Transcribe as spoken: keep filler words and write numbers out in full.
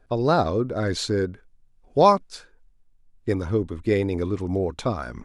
Aloud I said, "What?" in the hope of gaining a little more time.